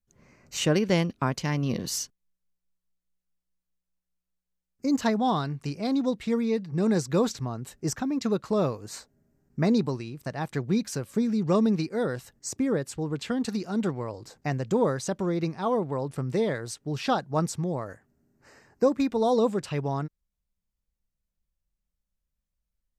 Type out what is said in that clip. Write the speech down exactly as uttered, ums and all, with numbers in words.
Shirley Lin, R T I News. In Taiwan, the annual period known as Ghost Month is coming to a close. Many believe that after weeks of freely roaming the earth, spirits will return to the underworld, and the door separating our world from theirs will shut once more. Though people all over Taiwan